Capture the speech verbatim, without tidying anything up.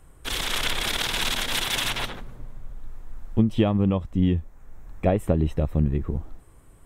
Und hier haben wir noch die Geisterlichter von Weco.